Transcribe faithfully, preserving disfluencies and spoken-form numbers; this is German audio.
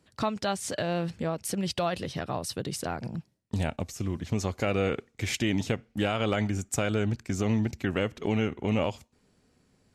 kommt das äh, ja ziemlich deutlich heraus, würde ich sagen. Ja, absolut. Ich muss auch gerade gestehen, ich habe jahrelang diese Zeile mitgesungen, mitgerappt, ohne, ohne auch